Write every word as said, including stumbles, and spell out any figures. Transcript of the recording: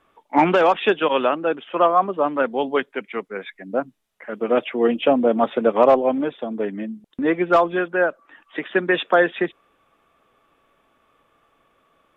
Anday вообще жок эле. Андай bir сурагамыз, андай болбойт деп жооп беришкен да. Кадр ачуу боюнча андай маселе каралган эмес, андай мен. Негизи ал жерде seksen beş пайыз